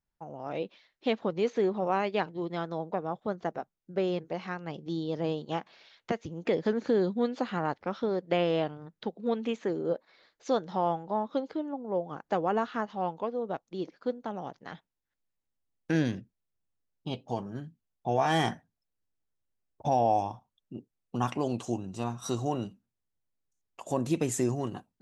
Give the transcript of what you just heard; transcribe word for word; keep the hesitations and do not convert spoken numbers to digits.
อ๋อเหตุผลที่ซื้อเพราะว่าอยากดูแนวโน้มก่อนว่าควรจะแบบเบนไปทางไหนดีอะไรอย่างเงี้ยแต่สิ่งที่เกิดขึ้นคือหุ้นสหรัฐก็คือแดงทุกหุ้นที่ซื้อส่วนทองก็ขึ้นขึ้นลงลงอ่ะแต่ว่าราคาทองก็ดูแบบดีดขึ้นตลอดนะอืมเหตุผลเพราะว่าพอนักลงทุนใช่ไหมคือหุ้นคนที่ไปซื้อหุ้นอ่ะ